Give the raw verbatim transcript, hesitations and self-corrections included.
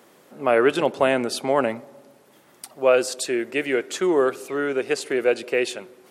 My original plan this morning was to give you a tour through the history of education.